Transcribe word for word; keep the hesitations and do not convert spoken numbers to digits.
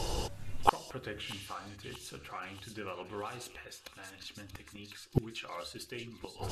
Crop protection scientists are trying to develop rice pest management techniques which are sustainable.